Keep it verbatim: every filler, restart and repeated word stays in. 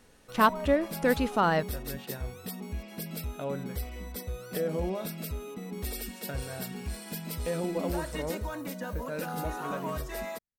Chapter thirty-five. أقول لك إيه هو استنى إيه هو أول فرعون في تاريخ مصر القديمة؟